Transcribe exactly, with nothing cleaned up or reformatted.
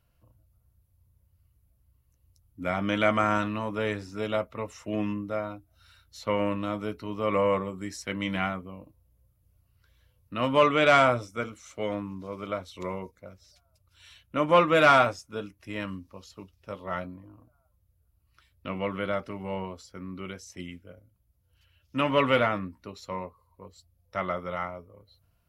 Dame la mano desde la profunda zona de tu dolor diseminado. No volverás del fondo de las rocas, no volverás del tiempo subterráneo, no volverá tu voz endurecida, no volverán tus ojos taladrados,